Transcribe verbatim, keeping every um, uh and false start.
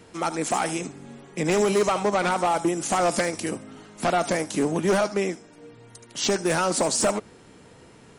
magnify him. In him we live and move and have our being. Father, thank you. Father, thank you. Will you help me shake the hands of seven